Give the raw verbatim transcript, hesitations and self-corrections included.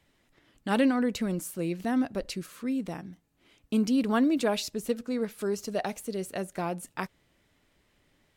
not in order to enslave them, but to free them. Indeed, one Midrash specifically refers to the Exodus as God's act.